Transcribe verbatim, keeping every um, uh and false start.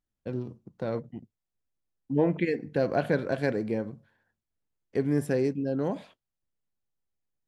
ال... طب ممكن، طب آخر آخر إجابة. ابن سيدنا نوح.